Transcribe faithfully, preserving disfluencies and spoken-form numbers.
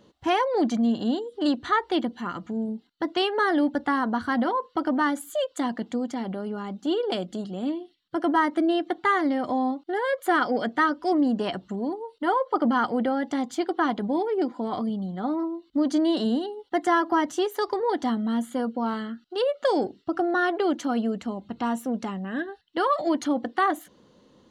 แพ้หมูจนีอีลีพาเตตผาบูปะเตมาลูปะตาบาคาโดปะกบาสิจากะตูจาโดยัวดีเลดีเลปะกบาตนีปะตาเลโอเลจาอูอตากุมีเดอบูโนปะกบาอูโดตาชิกบาตโบอยู่ขออกินีโนมูจนีอีปะจากวาชิสุกมุตามาเซบวานี่ตุปะกมาดูทออยู่ทอปะตาสุตานะโดอูทอปะตา